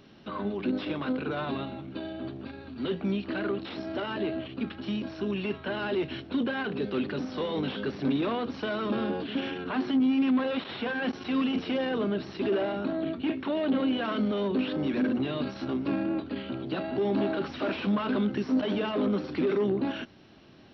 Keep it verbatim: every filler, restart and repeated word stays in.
Хуже, чем отрава. Но дни короче стали, и птицы улетали туда, где только солнышко смеется. А за ними мое счастье улетело навсегда, и понял я, оно уж не вернется. Я помню, как с форшмаком ты стояла на скверу,